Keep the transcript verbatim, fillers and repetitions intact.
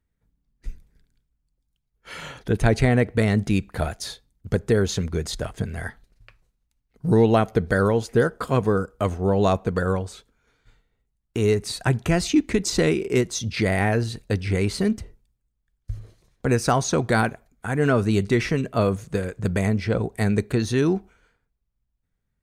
The Titanic band deep cuts, but there's some good stuff in there. Roll Out the Barrels, their cover of Roll Out the Barrels, it's, I guess you could say it's jazz adjacent, but it's also got, I don't know, the addition of the, the banjo and the kazoo.